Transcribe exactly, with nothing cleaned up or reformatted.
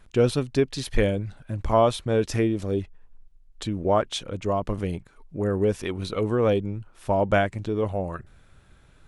Joseph dipped his pen and paused meditatively to watch a drop of ink, wherewith it was overladen, fall back into the horn.